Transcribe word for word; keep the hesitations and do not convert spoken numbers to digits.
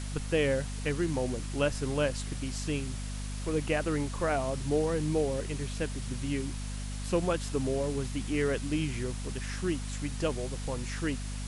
But there, every moment, less and less could be seen, for the gathering crowd more and more intercepted the view. So much the more was the ear at leisure, for the shrieks redoubled upon shriek,